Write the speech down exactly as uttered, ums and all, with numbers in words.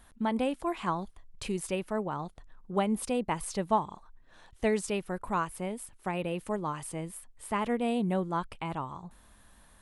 Monday for health, Tuesday for wealth, Wednesday best of all. Thursday for crosses, Friday for losses, Saturday no luck at all.